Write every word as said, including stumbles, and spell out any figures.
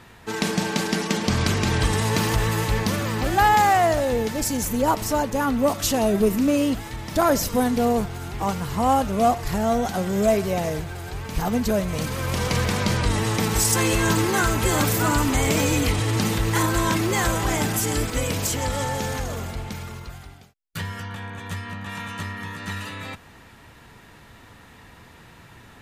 Hello, this is the Upside Down Rock Show with me, Doris Brendel, on Hard Rock Hell Radio. Come and join me. Say you're no good for me, and I'm nowhere to be true.